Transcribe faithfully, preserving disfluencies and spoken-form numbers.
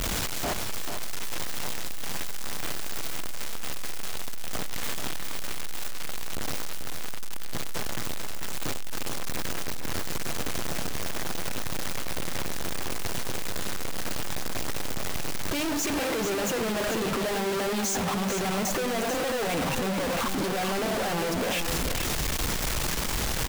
Sí, porque yo la segunda película no la he visto, aunque ya no estoy en esto, pero bueno, igual no la podemos ver.